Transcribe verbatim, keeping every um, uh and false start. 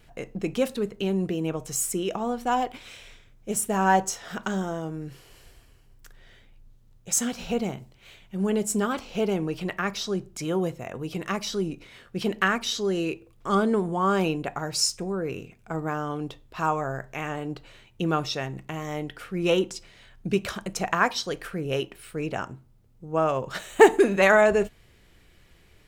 The gift within being able to see all of that is that um, it's not hidden. And when it's not hidden, we can actually deal with it. We can actually, we can actually unwind our story around power and emotion and create, beca- to actually create freedom. Whoa, there are the